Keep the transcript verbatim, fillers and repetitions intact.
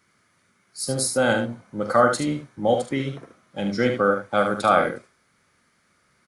Since then, McCarty, Maltby and Draper have retired.